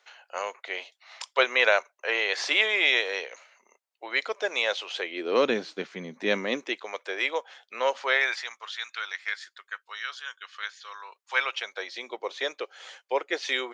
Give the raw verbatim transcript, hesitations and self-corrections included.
Ah, okey. Pues mira, eh, sí, eh, Ubico tenía sus seguidores, definitivamente, y como te digo, no fue el cien por ciento del ejército que apoyó, sino que fue solo fue el ochenta y cinco por ciento, porque sí hubo